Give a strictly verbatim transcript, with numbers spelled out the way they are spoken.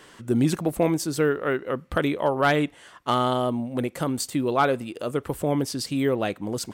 The musical performances are, are, are pretty all right. Um, when it comes to a lot of the other performances here, like Melissa